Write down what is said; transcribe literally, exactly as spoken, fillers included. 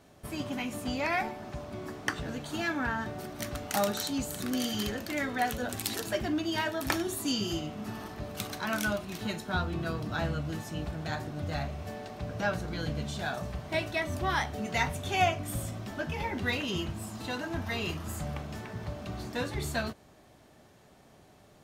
See, can I see her? Show the camera. Oh, she's sweet. Look at her red little, she looks like a mini I Love Lucy. I don't know if you kids probably know I Love Lucy from back in the day, but that was a really good show. Hey, guess what? That's Kix. Look at her braids. Show them the braids. Those are so